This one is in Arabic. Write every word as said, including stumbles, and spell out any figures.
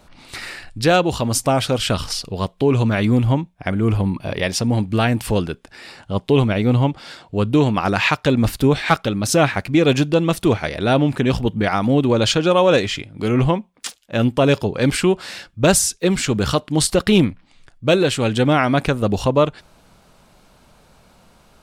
جابوا خمسة عشر شخص وغطوا لهم عيونهم، عملوا لهم يعني سموهم بلايند فولدد، غطوا لهم عيونهم ودوهم على حقل مفتوح، حقل مساحة كبيرة جدا مفتوحة، يعني لا ممكن يخبط بعمود ولا شجرة ولا إشي. قالوا لهم انطلقوا امشوا، بس امشوا بخط مستقيم. بلشوا هالجماعة ما كذبوا خبر،